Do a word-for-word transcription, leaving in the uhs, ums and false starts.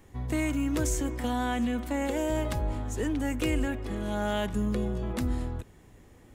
तेरी मुस्कान पे जिंदगी लुटा दूं।